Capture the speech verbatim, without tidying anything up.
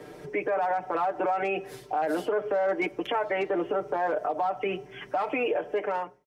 speaker आगा Seraj Durrani Nusrat sir की पुछा कई तो नुसरत सर अब्बासी काफ़ी अरसे खां